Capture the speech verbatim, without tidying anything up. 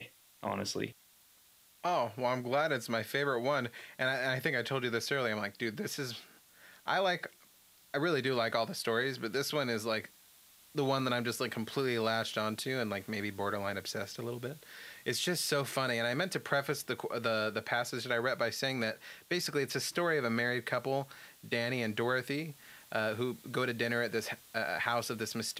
honestly. Oh, well, I'm glad it's my favorite one. And I, and I think I told you this earlier. I'm like, dude, this is, I like, I really do like all the stories, but this one is like the one that I'm just like completely latched onto and like maybe borderline obsessed a little bit. It's just so funny. And I meant to preface the, the, the passage that I read by saying that basically it's a story of a married couple, Danny and Dorothy, uh, who go to dinner at this uh, house of this mysterious